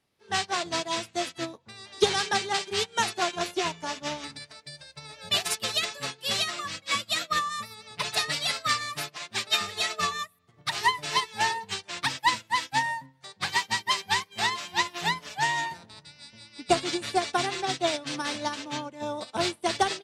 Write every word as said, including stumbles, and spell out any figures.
Me bailarás desde tú. Llegan bailar ritmos, todo se acabó. Separarme de un mal amor, hoy se termina.